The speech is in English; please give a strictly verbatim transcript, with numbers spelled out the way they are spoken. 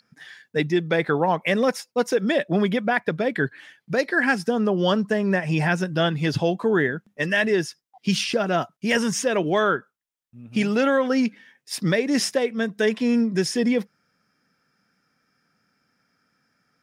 they did Baker wrong. And let's, let's admit, when we get back to Baker, Baker has done the one thing that he hasn't done his whole career. And that is he shut up. He hasn't said a word. Mm-hmm. He literally made his statement thanking the city of